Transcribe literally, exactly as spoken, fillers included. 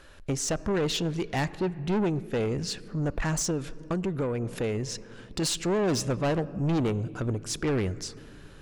a separation of the active doing phase from the passive undergoing phase destroys the vital meaning of an experience.